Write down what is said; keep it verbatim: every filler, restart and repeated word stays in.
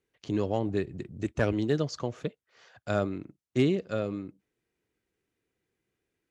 qui nous rend dé- dé- déterminés dans ce qu'on fait. Euh, et euh,